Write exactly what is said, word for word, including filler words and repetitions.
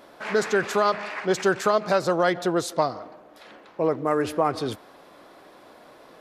Mister Trump, Mister Trump has a right to respond. Well, look, my response is